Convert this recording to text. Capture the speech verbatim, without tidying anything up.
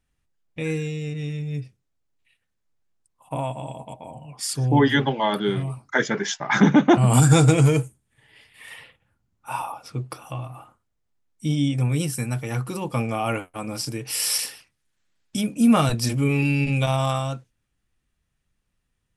ええ、はあ、そうそういうのがあるか。会社でした。あーあー、そっか。いい、でもいいですね。なんか躍動感がある話で。い、今自分が